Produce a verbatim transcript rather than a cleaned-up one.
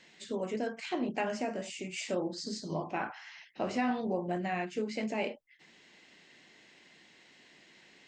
是我觉得看你当下的需求是什么吧。好像我们呐、就现在